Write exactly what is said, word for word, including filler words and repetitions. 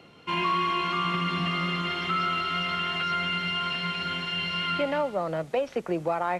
You know, Rona, basically what I